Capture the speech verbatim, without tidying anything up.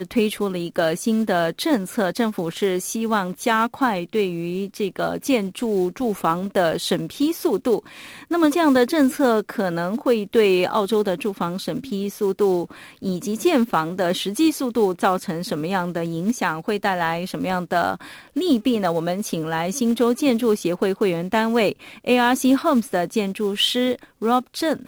推出了一个新的政策，政府是希望加快对于这个建筑住房的审批速度。那么这样的政策可能会对澳洲的住房审批速度以及建房的实际速度造成什么样的影响，会带来什么样的利弊呢？我们请来新州建筑协会会员单位 A R C Homes 的建筑师 Rob Chen